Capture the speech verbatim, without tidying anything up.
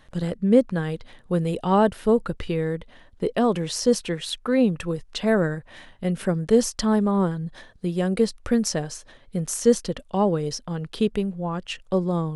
But at midnight, when the odd folk appeared, the elder sister screamed with terror, and from this time on the youngest princess insisted always on keeping watch alone.